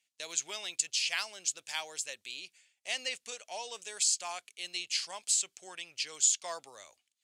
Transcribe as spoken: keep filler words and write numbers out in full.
that was willing to challenge the powers that be, and they've put all of their stock in the Trump-supporting Joe Scarborough.